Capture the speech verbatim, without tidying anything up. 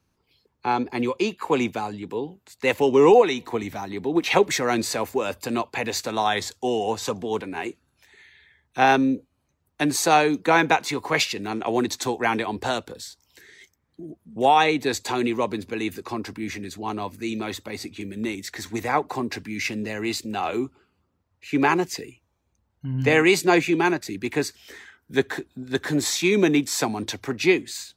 Um, and you're equally valuable, therefore we're all equally valuable, which helps your own self-worth to not pedestalize or subordinate. Um, and so going back to your question, and I wanted to talk around it on purpose. Why does Tony Robbins believe that contribution is one of the most basic human needs? Because without contribution, there is no humanity. Mm. There is no humanity because the, the consumer needs someone to produce.